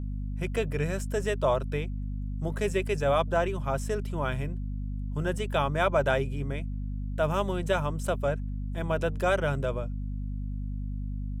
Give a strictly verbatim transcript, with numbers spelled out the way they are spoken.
हिक गृहस्थ जे तौर ते मूंखे जेके जवाबदारियूं हासिल थियूं आहिनि, हुन जी कामयाब अदाइगी में तव्हां मुंहिंजा हमसफ़र ऐं मददगार रहंदव।